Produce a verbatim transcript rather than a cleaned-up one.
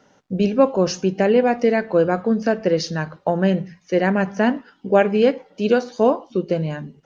Bilboko ospitale baterako ebakuntza-tresnak omen zeramatzan guardiek tiroz jo zutenean.